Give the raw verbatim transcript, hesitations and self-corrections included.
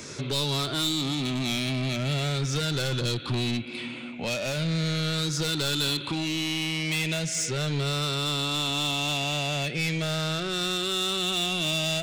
وأنزل لكم وأنزل لكم من السماء ماء